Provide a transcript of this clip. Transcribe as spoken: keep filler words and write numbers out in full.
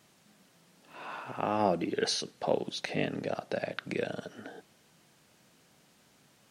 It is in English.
How do you suppose Ken got that gun?